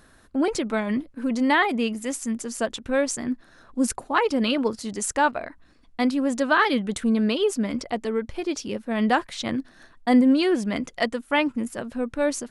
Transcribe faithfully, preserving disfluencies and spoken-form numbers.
Winterbourne, who denied the existence of such a person, was quite unable to discover, and he was divided between amazement at the rapidity of her induction and amusement at the frankness of her Persephone.